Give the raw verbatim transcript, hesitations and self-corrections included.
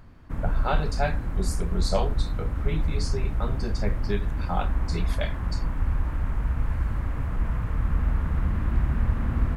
The heart attack was the result of a previously undetected heart defect.